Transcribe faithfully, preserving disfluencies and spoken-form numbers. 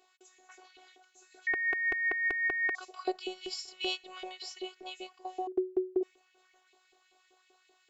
Обходились с ведьмами в средневековье.